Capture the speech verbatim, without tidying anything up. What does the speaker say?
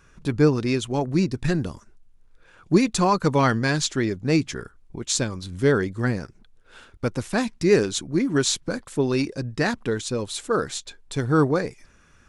Stability is what we depend on. We talk of our mastery of nature, which sounds very grand. But the fact is, we respectfully adapt ourselves first to her way.